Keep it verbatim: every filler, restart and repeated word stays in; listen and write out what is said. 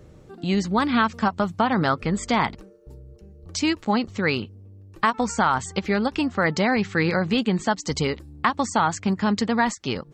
Use one half cup of buttermilk instead. two point three. Applesauce. If you're looking for a dairy-free or vegan substitute, applesauce can come to the rescue.